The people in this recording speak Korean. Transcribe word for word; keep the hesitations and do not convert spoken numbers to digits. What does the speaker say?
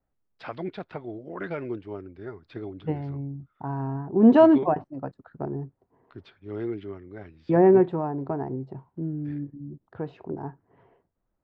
자동차 타고 오래 가는 건 좋아하는데요. 제가 운전해서. 네. 아, 운전을 그거, 좋아하시는 거죠, 그거는. 그렇죠. 여행을 좋아하는 거 아니죠. 여행을 좋아하는 건 아니죠. 네. 음, 그러시구나.